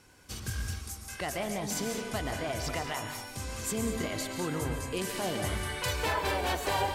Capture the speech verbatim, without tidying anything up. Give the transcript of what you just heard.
Cadena SER Penedès Garraf, cent tres punt u F M.